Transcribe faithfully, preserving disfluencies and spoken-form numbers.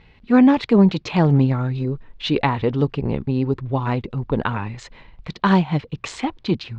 "You're not going to tell me, are you," she added, looking at me with wide-open eyes, "that I have accepted you?"